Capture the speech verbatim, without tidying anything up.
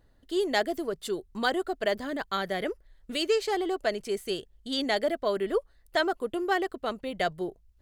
కి నగదు వచ్చు మరొక ప్రధాన ఆధారం విదేశాలలో పనిచేసే ఈ నగర పౌరులు తమ కుటుంబాలకు పంపే డబ్బు.